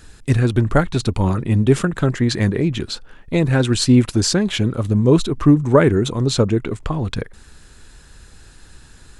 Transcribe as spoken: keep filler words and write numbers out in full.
It has been practiced upon in different countries and ages, and has received the sanction of the most approved writers on the subject of politics.